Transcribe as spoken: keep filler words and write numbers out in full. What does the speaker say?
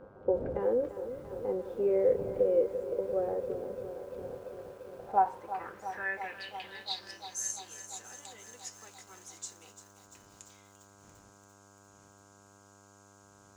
folk dance, and here is what plastic cans. So that you can actually see it. So I don't know, it looks quite clumsy to me.